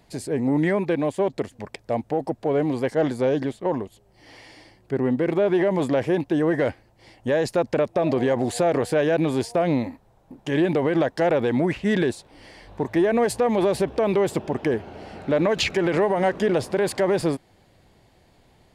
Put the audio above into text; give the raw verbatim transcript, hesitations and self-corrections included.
en unión de nosotros, porque tampoco podemos dejarles a ellos solos. Pero en verdad, digamos, la gente, oiga, ya está tratando de abusar, o sea, ya nos están queriendo ver la cara de muy giles, porque ya no estamos aceptando esto, porque la noche que le roban aquí las tres cabezas